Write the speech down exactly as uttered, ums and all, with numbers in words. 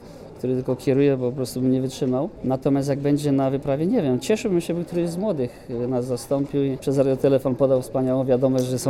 który tylko kieruje, bo po prostu bym nie wytrzymał. Natomiast jak będzie na wyprawie, nie wiem, cieszyłbym się, by któryś z młodych nas zastąpił i przez radiotelefon podał wspaniałą wiadomość, że są